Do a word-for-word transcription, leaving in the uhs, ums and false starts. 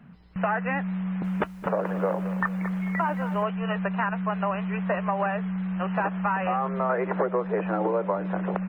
Sergeant? Sergeant, go. Sergeant, all units accounted for, no injuries to M O S, no shots fired. I'm uh, eighty-fourth location, I will advise Central.